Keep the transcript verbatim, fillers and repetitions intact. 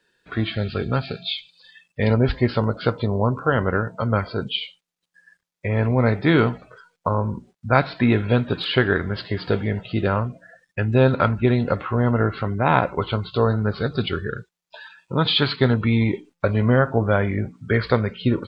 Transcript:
pre-translate message. And in this case, I'm accepting one parameter, a message. And when I do, um, that's the event that's triggered, in this case W M key down. And then I'm getting a parameter from that, which I'm storing in this integer here. And that's just going to be a numerical value based on the key that was